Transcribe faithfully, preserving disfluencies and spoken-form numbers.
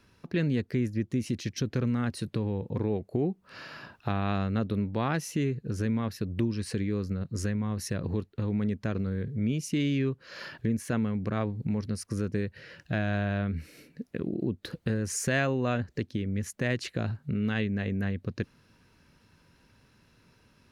Чаплін, який з дві тисячі чотирнадцятого року на Донбасі займався дуже серйозно, займався гуманітарною місією. Він саме брав, можна сказати, от села, такі містечка, най-най-найпотрібніші.